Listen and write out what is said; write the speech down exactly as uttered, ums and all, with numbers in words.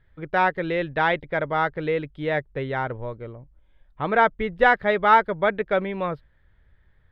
प्रतियोगिताक लेल डाइट करबाक लेल किएक तैयार भऽ गेलहुँ? हमरा पिज्जा खयबाक बड्ड कमी महसूस होइत अछि।